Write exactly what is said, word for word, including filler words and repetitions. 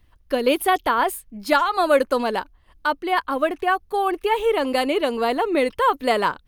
कलेचा तास जाम आवडतो मला. आपल्या आवडत्या कोणत्याही रंगाने रंगवायला मिळतं आपल्याला.